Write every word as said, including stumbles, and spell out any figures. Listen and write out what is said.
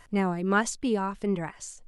Now I must be off and dress.